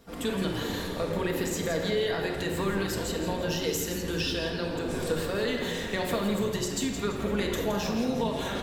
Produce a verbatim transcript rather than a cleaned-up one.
Pour les festivaliers, avec des vols essentiellement de G S M, de chaînes ou de portefeuille. Et enfin, au niveau des stupes, pour les trois jours,